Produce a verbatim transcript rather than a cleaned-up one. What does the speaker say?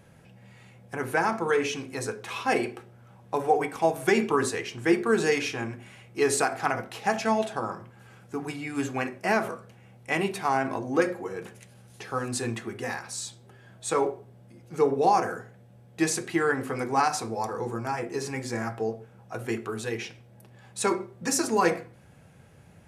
And evaporation is a type of what we call vaporization. Vaporization is that kind of a catch-all term that we use whenever, anytime a liquid turns into a gas. So the water disappearing from the glass of water overnight is an example of vaporization. So this is like